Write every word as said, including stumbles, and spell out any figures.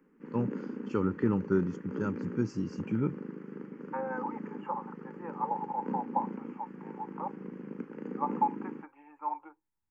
sur lequel on peut discuter un petit peu si, si tu veux. Euh, oui, bien sûr, avec plaisir. Alors, quand on parle de santé mentale, la santé se divise en deux.